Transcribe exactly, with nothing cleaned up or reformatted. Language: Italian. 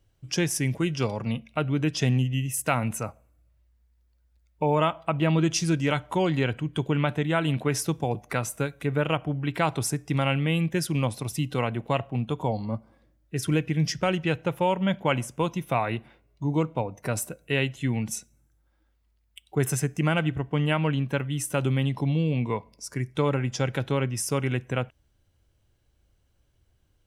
Successe in quei giorni a due decenni di distanza. Ora abbiamo deciso di raccogliere tutto quel materiale in questo podcast che verrà pubblicato settimanalmente sul nostro sito radioquar punto com e sulle principali piattaforme quali Spotify, Google Podcast e iTunes. Questa settimana vi proponiamo l'intervista a Domenico Mungo, scrittore e ricercatore di storia e letteratura.